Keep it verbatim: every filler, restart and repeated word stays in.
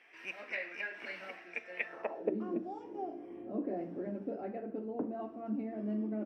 Okay, we gotta clean up this thing. Okay, we're gonna put, I gotta put a little milk on here, and then we're gonna